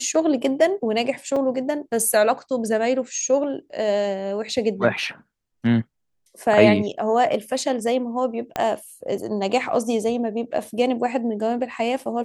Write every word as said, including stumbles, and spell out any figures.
الشغل جدا وناجح في شغله جدا، بس علاقته بزمايله في الشغل آه وحشة جدا. وحشه. امم حقيقي. فيعني هو الفشل زي ما هو بيبقى في النجاح، قصدي زي ما بيبقى في جانب واحد من جوانب الحياة، فهو